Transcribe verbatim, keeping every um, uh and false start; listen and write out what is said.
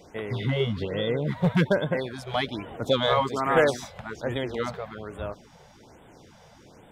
Hey, hey Jay. Hey, this is Mikey. What's up, man? Oh, what's going on? Chris. Nice to meet you. Welcome to Brazil.